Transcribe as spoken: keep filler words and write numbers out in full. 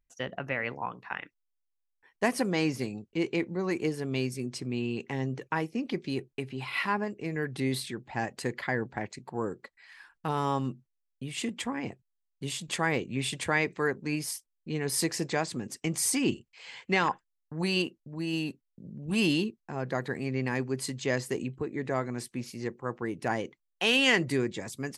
a very long time. That's amazing. It, it really is amazing to me. And I think if you if you haven't introduced your pet to chiropractic work, um, you should try it. You should try it. You should try it for at least, you know, six adjustments and see. Now, we we we uh, Doctor Andi and I would suggest that you put your dog on a species appropriate diet and do adjustments.